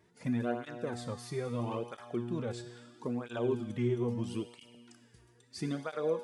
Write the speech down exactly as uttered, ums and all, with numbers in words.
generalmente asociado a otras culturas, como el laúd griego buzuki. Sin embargo,